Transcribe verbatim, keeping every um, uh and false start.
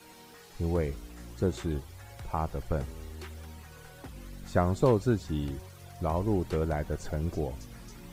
因为这是他的份。享受自己劳碌得来的成果，